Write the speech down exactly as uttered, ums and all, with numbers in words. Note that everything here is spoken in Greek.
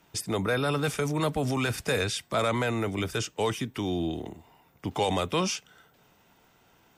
στην ομπρέλα, αλλά δεν φεύγουν από βουλευτές. Παραμένουν βουλευτές όχι του, του κόμματος,